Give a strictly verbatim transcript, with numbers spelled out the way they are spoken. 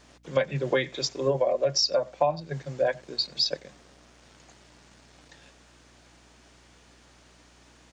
you might need to wait just a little while. Let's uh, pause it and come back to this in a second.